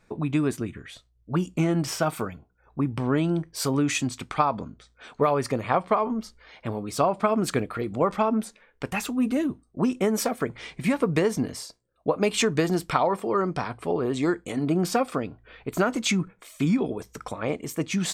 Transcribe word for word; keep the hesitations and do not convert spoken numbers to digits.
what we do as leaders. We end suffering. We bring solutions to problems. We're always going to have problems, and when we solve problems, it's going to create more problems, but that's what we do. We end suffering. If you have a business, what makes your business powerful or impactful is you're ending suffering. It's not that you feel with the client, it's that you